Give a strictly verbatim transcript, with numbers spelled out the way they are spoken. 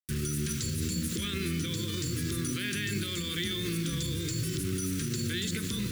Quando, vedendo l'oriundo, gli scappò un